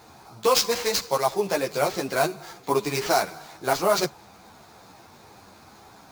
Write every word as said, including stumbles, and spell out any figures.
dos veces por la Junta Electoral Central por utilizar las nuevas